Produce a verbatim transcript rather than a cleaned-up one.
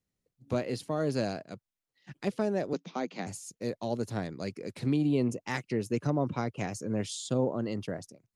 But as far as a, a I find that with podcasts all the time, like uh, comedians, actors, they come on podcasts and they're so uninteresting.